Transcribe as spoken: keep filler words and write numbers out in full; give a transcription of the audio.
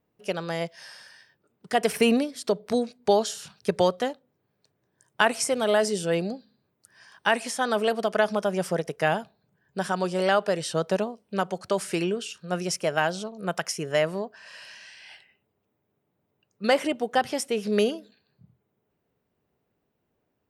και να με κατευθύνει στο πού, πώς και πότε, άρχισε να αλλάζει η ζωή μου. Άρχισα να βλέπω τα πράγματα διαφορετικά, να χαμογελάω περισσότερο, να αποκτώ φίλους, να διασκεδάζω, να ταξιδεύω. Μέχρι που κάποια στιγμή